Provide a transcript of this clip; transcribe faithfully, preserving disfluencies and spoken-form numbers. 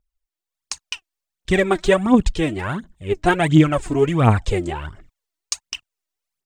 Kĩrĩma kĩa Mount Kenya gĩtanagio na bũrũri wa Kenya.